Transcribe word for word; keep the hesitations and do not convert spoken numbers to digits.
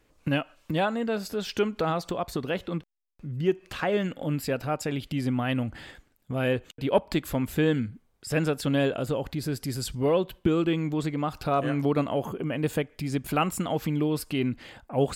Ja, ja, nee, das, das stimmt, da hast du absolut recht und wir teilen uns ja tatsächlich diese Meinung, weil die Optik vom Film sensationell, also auch dieses, dieses Worldbuilding, wo sie gemacht haben, ja. wo dann auch im Endeffekt diese Pflanzen auf ihn losgehen, auch